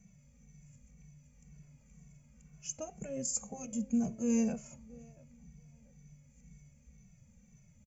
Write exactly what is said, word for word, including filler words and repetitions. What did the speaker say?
что происходит на гэф